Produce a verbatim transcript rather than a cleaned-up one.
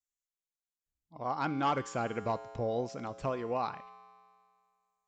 Well, I'm not excited about the polls, and I'll tell you why.